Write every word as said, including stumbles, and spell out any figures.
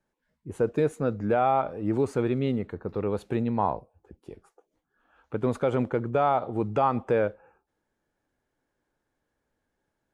и, соответственно, для его современника, который воспринимал этот текст. Поэтому, скажем, когда вот Данте